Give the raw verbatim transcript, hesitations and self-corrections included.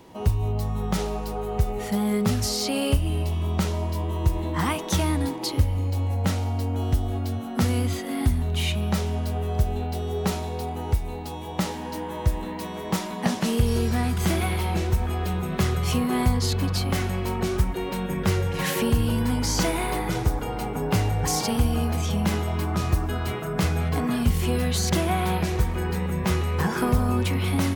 Fantasy I cannot do without you. I'll be right there if you ask me to. If you're feeling sad, I'll stay with you. And if you're scared, I'll hold your hand.